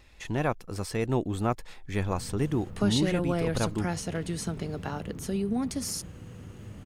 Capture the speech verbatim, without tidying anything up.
nerad zase jednou uznat, že hlas lidu může být opravdu